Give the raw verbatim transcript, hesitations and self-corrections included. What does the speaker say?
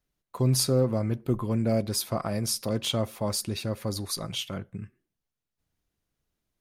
Kunze war Mitbegründer des Vereins Deutscher Forstlicher Versuchsanstalten.